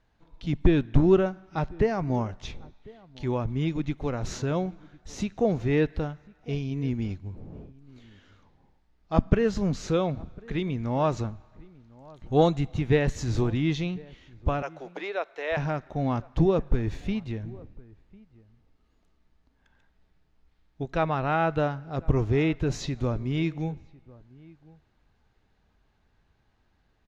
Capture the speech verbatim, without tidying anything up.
que perdura até a morte, que o amigo de coração se converta em inimigo. A presunção criminosa, onde tivesses origem, para cobrir a terra com a tua perfídia? O camarada aproveita-se do amigo